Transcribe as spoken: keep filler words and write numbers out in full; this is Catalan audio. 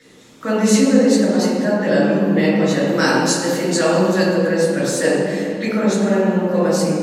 Condició de discapacitat de l'alumne o germans de fins a un trenta-tres per cent li corresponen un coma cinc